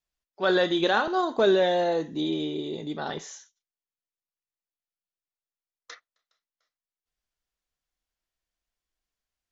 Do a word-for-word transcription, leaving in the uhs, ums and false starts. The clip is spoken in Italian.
Quelle di grano o quelle di, di mais?